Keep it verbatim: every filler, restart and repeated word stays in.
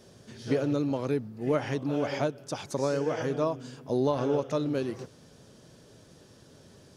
بأن المغرب واحد موحد تحت راية واحدة، الله الوطن الملك.